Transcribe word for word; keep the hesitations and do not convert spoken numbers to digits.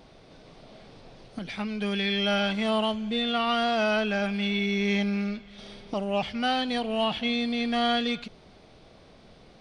الحمد لله رب العالمين الرحمن الرحيم مالك